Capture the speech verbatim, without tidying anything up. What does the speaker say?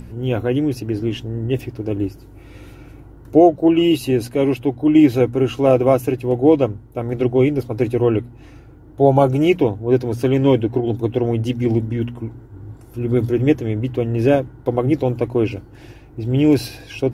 необходимости без лишнего, нефиг туда лезть. По кулисе, скажу, что кулиса пришла двадцать третьего года, там и другой индекс, смотрите ролик. По магниту, вот этому соленоиду круглому, по которому дебилы бьют любыми предметами, бить его нельзя, по магниту он такой же. Изменилось что-то.